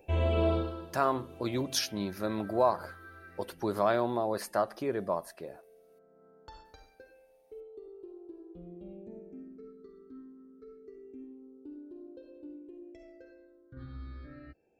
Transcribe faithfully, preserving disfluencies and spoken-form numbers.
Tam o jutrzni we mgłach odpływają małe statki rybackie.